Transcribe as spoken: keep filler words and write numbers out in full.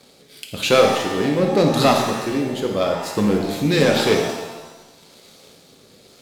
עכשיו, כשרואים עוד פעם טראח מתחילים שבת, זאת אומרת, לפני החטא.